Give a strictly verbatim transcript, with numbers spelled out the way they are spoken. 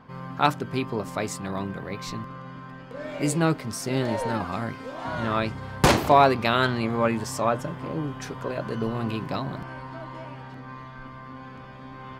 Half the people are facing the wrong direction. There's no concern, there's no hurry. You know, you fire the gun and everybody decides, okay, we'll trickle out the door and get going.